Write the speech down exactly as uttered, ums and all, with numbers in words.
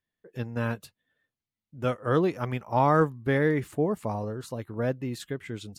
in that the early, I mean, our very forefathers like read these scriptures and